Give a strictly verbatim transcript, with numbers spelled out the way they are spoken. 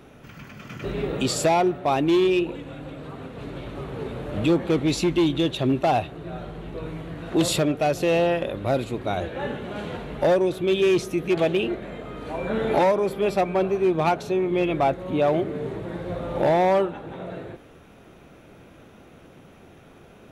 इस साल पानी जो कैपेसिटी जो क्षमता है उस क्षमता से भर चुका है और उसमें ये स्थिति बनी और उसमें संबंधित विभाग से भी मैंने बात किया हूँ और